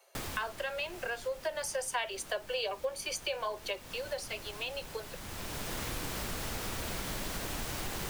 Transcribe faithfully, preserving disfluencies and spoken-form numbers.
Altrament, resulta necessari establir algun sistema objectiu de seguiment i control.